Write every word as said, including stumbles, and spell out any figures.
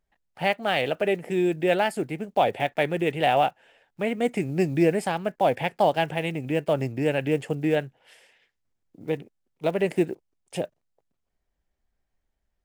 แพ็กใหม่แล้วประเด็นคือเดือนล่าสุดที่เพิ่งปล่อยแพ็กไปเมื่อเดือนที่แล้วอะไม่ไม่ถึงหนึ่งเดือนด้วยซ้ำมันปล่อยแพ็กต่อกันภายในหนึ่งเดือนต่อหนึ่งเดือนอะเดือนชนเดือนเป็นแล้วประเด็นคือ